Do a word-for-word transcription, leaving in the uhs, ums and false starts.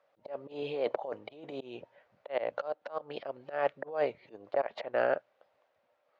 จะมีเหตุผลที่ดีแต่ก็ต้องมีอำนาจด้วยถึงจะชนะ